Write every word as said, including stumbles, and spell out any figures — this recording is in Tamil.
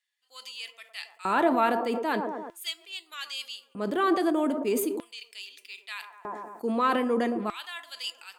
அப்போது ஏற்பட்ட ஆரவாரத்தை தான் செம்பியன் மாதேவி மதுராந்தகனோடு பேசிக் கொண்டிருக்கையில் கேட்டார். குமாரனுடன் வாதாடுவதை